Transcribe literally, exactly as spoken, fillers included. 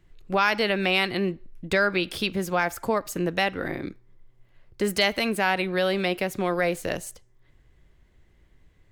Why did a man in Derby keep his wife's corpse in the bedroom? Does death anxiety really make us more racist?